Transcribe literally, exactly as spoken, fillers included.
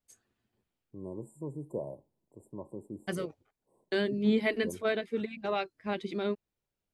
Na, das ist natürlich geil. Das macht natürlich. Also äh, nie Hände ins Feuer dafür legen, aber kann natürlich immer